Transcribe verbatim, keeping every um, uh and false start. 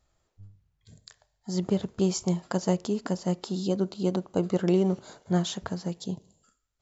сбер песня казаки казаки едут едут по берлину наши казаки